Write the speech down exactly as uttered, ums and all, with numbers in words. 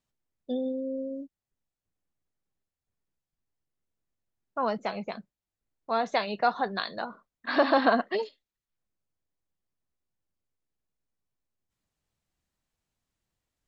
嗯，让我想一想，我要想一个很难的。